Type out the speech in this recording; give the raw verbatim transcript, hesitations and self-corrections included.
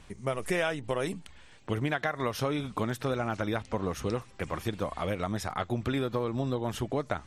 Bueno, ¿qué hay por ahí? Pues mira, Carlos, hoy con esto de la natalidad por los suelos, que por cierto, a ver, la mesa, ¿ha cumplido todo el mundo con su cuota?